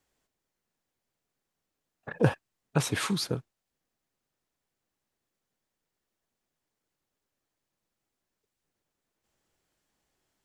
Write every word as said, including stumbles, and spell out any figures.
Ah, c'est fou ça.